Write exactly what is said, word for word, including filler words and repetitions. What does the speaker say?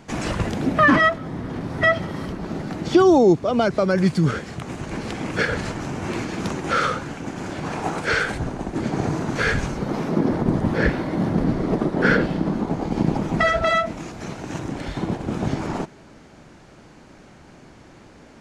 Yo, pas mal, pas mal du tout.